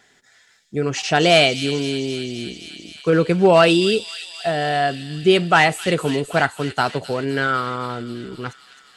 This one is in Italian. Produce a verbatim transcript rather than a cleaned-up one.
di uno chalet, di un quello che vuoi, eh, debba essere comunque raccontato con uh, una